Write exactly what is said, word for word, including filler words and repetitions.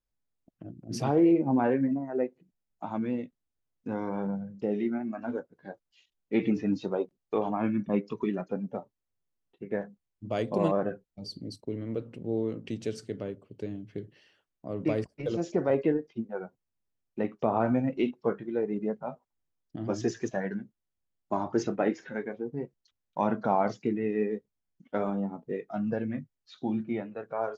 ऐसा। भाई हमारे में ना लाइक हमें अ, दिल्ली में मना कर रखा है एटीन से नीचे बाइक, तो हमारे में बाइक तो कोई लाता नहीं था। ठीक है। बाइक तो और मैंने स्कूल में, बट वो टीचर्स के बाइक होते हैं फिर। और बाइसाइकिल। टीचर्स के बाइक के लिए ठीक जगह, लाइक बाहर में ना एक पर्टिकुलर एरिया था हाँ हाँ। बसेस के साइड में, वहां पे सब बाइक्स खड़ा करते थे। और कार्स के लिए अ, यहाँ पे अंदर में, स्कूल के अंदर कार